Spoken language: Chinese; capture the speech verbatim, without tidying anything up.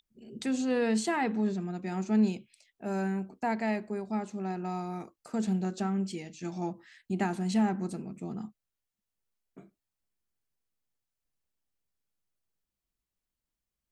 就是下一步是什么呢？比方说你，嗯、大概规划出来了课程的章节之后，你打算下一步怎么做呢？